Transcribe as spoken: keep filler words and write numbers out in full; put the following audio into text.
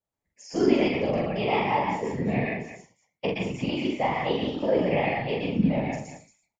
Su director era Hans Merz, estiliza e hijo de Grant Eddy Merz.